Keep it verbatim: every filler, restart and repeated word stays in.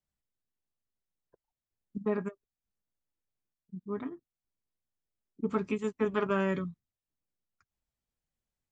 ¿Verdad? ¿Segura? ¿Y por qué dices que es verdadero?